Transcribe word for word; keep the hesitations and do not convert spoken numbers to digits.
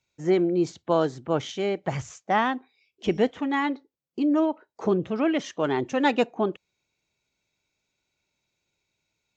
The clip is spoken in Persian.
لازم نیست باز باشه بستن که بتونن اینو کنترلش کنن، چون اگه کنترل